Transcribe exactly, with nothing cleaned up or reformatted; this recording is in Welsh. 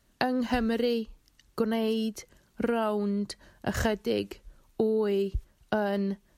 Yng Nghymru, gwneud rownd ychydig wy yn